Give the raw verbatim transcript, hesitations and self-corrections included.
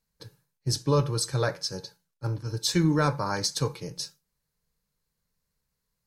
his blood was collected, and the two rabbis took it.